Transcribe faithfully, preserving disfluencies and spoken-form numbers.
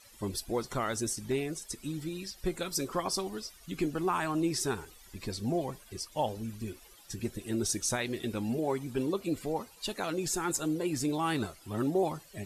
From sports cars and sedans to E Vs, pickups, and crossovers, you can rely on Nissan because more is all we do. To get the endless excitement and the more you've been looking for, check out Nissan's amazing lineup. Learn more at